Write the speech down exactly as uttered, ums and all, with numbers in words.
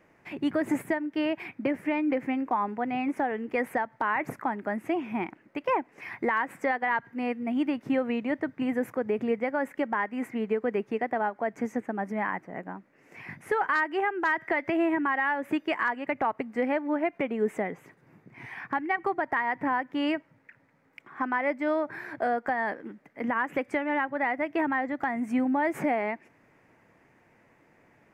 Ecosystem के different different components और उनके सब पार्ट्स कौन कौन से हैं, ठीक है। लास्ट अगर आपने नहीं देखी हो वीडियो तो प्लीज़ उसको देख लीजिएगा, उसके बाद ही इस वीडियो को देखिएगा, तब आपको अच्छे से समझ में आ जाएगा। सो so, आगे हम बात करते हैं, हमारा उसी के आगे का टॉपिक जो है वो है प्रोड्यूसर्स। हमने आपको बताया था कि हमारा जो लास्ट लेक्चर में आपको बताया था कि हमारे जो कंज्यूमर्स है